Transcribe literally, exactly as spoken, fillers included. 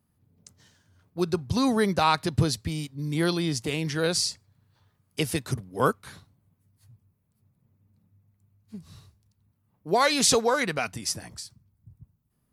Would the blue-ringed octopus be nearly as dangerous if it could work? Why are you so worried about these things?